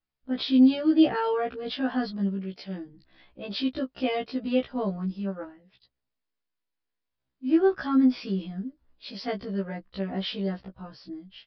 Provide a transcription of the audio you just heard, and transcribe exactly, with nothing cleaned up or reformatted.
But she knew the hour at which her husband would return, and she took care to be at home when he arrived. "You will come and see him?" she said to the rector as she left the parsonage.